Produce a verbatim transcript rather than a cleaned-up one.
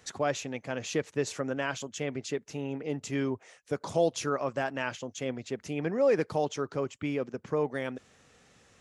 question and kind of shift this from the national championship team into the culture of that national championship team and really the culture, Coach B, of the program